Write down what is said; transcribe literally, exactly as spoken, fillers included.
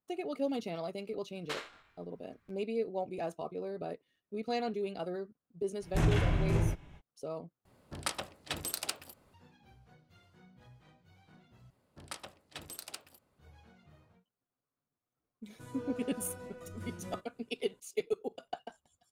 think it will kill my channel. I think it will change it a little bit. Maybe it won't be as popular, but we plan on doing other business ventures anyways, so. It's to be dominated too.